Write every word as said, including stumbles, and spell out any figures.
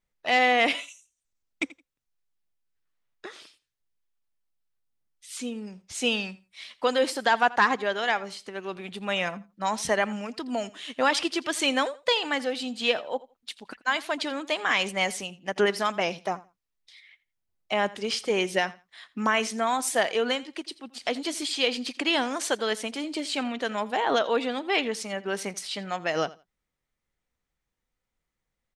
É, sim, sim. Quando eu estudava à tarde, eu adorava assistir T V Globinho de manhã. Nossa, era muito bom. Eu acho que, tipo assim, não tem mais hoje em dia, o- tipo, canal infantil não tem mais, né, assim, na televisão aberta. É uma tristeza. Mas, nossa, eu lembro que, tipo, a gente assistia, a gente criança, adolescente, a gente assistia muita novela. Hoje eu não vejo, assim, adolescente assistindo novela.